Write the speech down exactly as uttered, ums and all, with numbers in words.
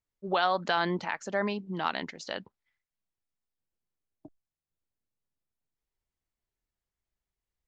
well done taxidermy, not interested.